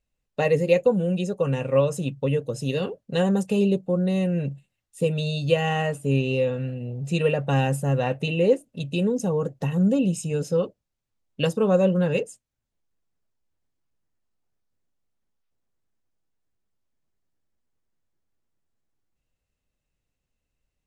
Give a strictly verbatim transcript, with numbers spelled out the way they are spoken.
Parecería como un guiso con arroz y pollo cocido, nada más que ahí le ponen semillas, eh, mm, ciruela pasa, dátiles y tiene un sabor tan delicioso. ¿Lo has probado alguna vez?